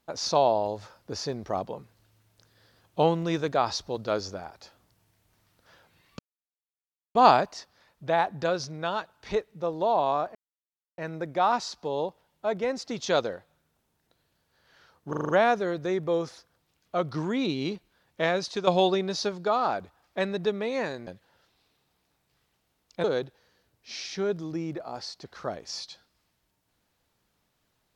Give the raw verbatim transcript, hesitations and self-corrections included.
solve the sin problem. Only the gospel does that. But that does not pit the law and the gospel against each other. Rather, they both agree as to the holiness of God and the demand and good should lead us to Christ.